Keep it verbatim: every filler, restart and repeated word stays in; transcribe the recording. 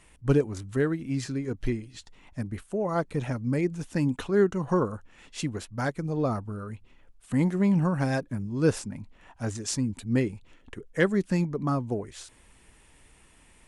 But it was very easily appeased, and before I could have made the thing clear to her, she was back in the library, fingering her hat and listening, as it seemed to me, to everything but my voice.